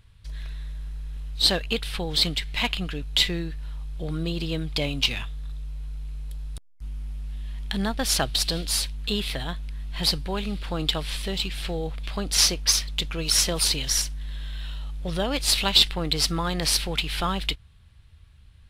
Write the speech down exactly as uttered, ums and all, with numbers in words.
So it falls into packing group two, or medium danger. Another substance, ether, has a boiling point of thirty-four point six degrees Celsius. Although its flash point is minus forty-five degrees,